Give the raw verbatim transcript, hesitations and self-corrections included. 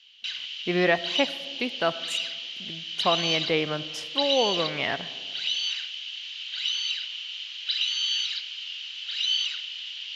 Det blir rätt häftigt att ta ner Damon två gånger.